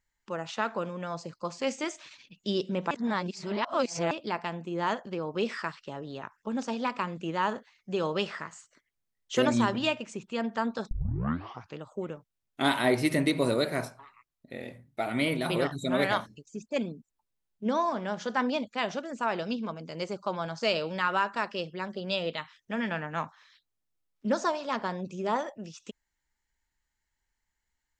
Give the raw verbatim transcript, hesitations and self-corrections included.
por allá con unos escoceses y me parece una la cantidad de ovejas que había. Vos no sabés la cantidad de ovejas. Yo no sabía que existían tantos ovejas, te lo juro. Ah, ¿existen tipos de ovejas? Eh, para mí las Pero, ovejas son no, no, ovejas. No, existen. No, no, yo también, claro, yo pensaba lo mismo, ¿me entendés? Es como, no sé, una vaca que es blanca y negra. No, no, no, no, no. No sabés la cantidad distinta